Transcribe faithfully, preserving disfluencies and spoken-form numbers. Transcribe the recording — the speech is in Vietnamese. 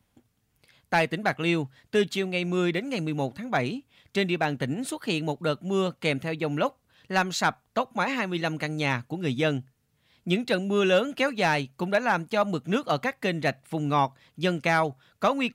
Tại tỉnh Bạc Liêu, từ chiều ngày mười đến ngày mười một tháng bảy, trên địa bàn tỉnh xuất hiện một đợt mưa kèm theo dông lốc, làm sập tốc mái hai mươi lăm căn nhà của người dân. Những trận mưa lớn kéo dài cũng đã làm cho mực nước ở các kênh rạch vùng ngọt dâng cao, có nguy